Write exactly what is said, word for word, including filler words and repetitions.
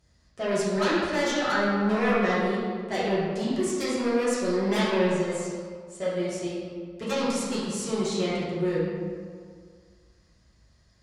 There is one pleasure I know, Maggie, that your deepest dismalness will never resist, said Lucy, beginning to speak as soon as she entered the room.